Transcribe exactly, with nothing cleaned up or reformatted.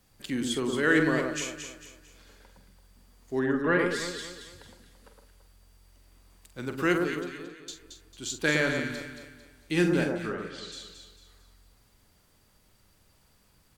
Thank you so very much for your grace and the privilege to stand in that grace.